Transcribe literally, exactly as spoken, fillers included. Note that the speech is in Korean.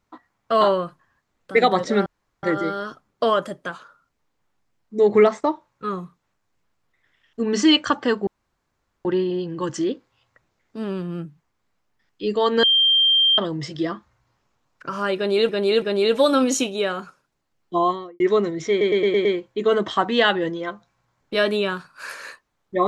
어, 난 내가 맞추면 내가, 되지. 아, 어, 됐다. 너 골랐어? 어, 음식 카테고리인 거지. 음, 음. 이거는 음식이야. 아, 이건 일, 이건 일, 이건 일본 음식이야. 아, 일본 음식. 이거는 밥이야, 면이야? 면이야. 면?